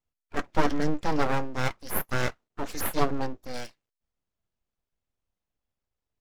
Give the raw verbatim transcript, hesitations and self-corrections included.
Actualmente la banda está oficialmente